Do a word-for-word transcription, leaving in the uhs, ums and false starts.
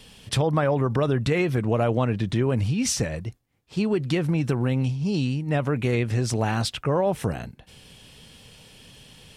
told my older brother David what I wanted to do, and he said he would give me the ring he never gave his last girlfriend.